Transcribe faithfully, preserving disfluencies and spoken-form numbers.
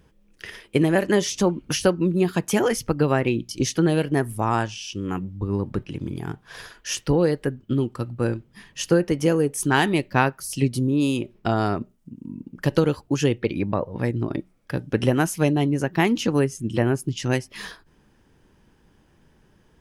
И, наверное, что, что мне хотелось поговорить, и что, наверное, важно было бы для меня, что это, ну, как бы, что это делает с нами, как с людьми, э, которых уже переебало войной. Как бы для нас война не заканчивалась, для нас началась